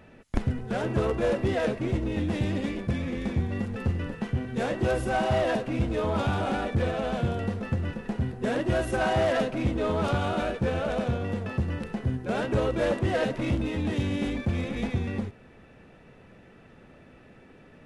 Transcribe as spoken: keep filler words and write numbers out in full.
Nando baby akiniliki Nyanjosa yakinyoada Nyanjosa yakinyoada Nando baby akiniliki